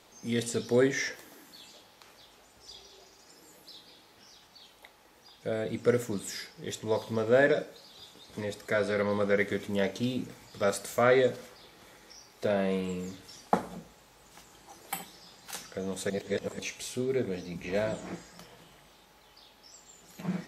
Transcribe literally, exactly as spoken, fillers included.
Este apoios uh, e parafusos. Este bloco de madeira, neste caso era uma madeira que eu tinha aqui, um pedaço de faia, tem, não sei a espessura, mas digo já,